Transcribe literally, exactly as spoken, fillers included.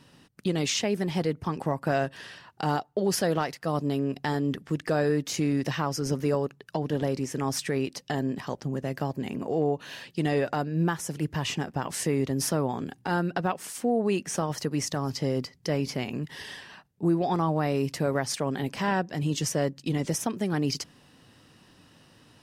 you know, shaven-headed punk rocker, uh, also liked gardening and would go to the houses of the old older ladies in our street and help them with their gardening, or, you know, um, massively passionate about food and so on. Um, about four weeks after we started dating, we were on our way to a restaurant in a cab, and he just said, you know, there's something I need to